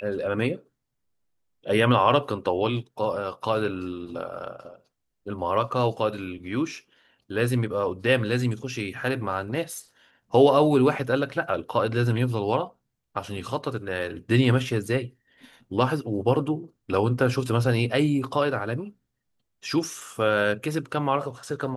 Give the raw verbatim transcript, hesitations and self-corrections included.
الإعلامية. أيام العرب كان طوال قا- قائد ال- المعركة وقائد الجيوش لازم يبقى قدام، لازم يخش يحارب مع الناس. هو أول واحد قال لك لا، القائد لازم يفضل ورا عشان يخطط إن الدنيا ماشية إزاي. لاحظ، وبرضه لو أنت شفت مثلا إيه أي قائد عالمي، شوف آه، كسب كام معركة وخسر كام